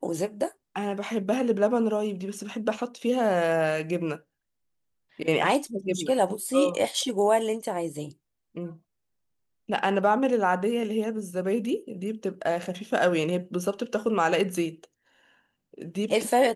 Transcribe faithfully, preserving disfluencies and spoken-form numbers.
وزبده. انا بحبها اللي بلبن رايب دي، بس بحب احط فيها جبنه، يعني عادي احشي مش جبنه. مشكله، بصي اه. احشي جواها اللي انت عايزاه. أمم. لا انا بعمل العاديه اللي هي بالزبادي، دي بتبقى خفيفه قوي، يعني هي بالظبط بتاخد معلقه زيت. دي ايه بتبقى الفرق